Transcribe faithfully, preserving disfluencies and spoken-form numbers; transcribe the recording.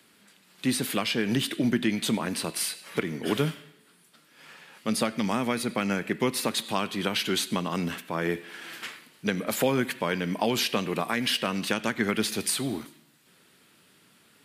diese Flasche nicht unbedingt zum Einsatz bringen, oder? Man sagt normalerweise bei einer Geburtstagsparty, da stößt man an, bei einem Erfolg, bei einem Ausstand oder Einstand, ja, da gehört es dazu.